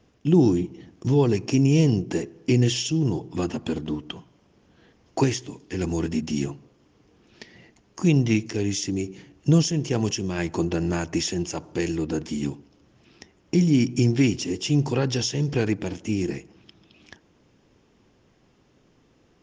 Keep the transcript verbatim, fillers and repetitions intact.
Lui vuole che niente e nessuno vada perduto. Questo è l'amore di Dio. Quindi, carissimi, non sentiamoci mai condannati senza appello da Dio. Egli invece ci incoraggia sempre a ripartire,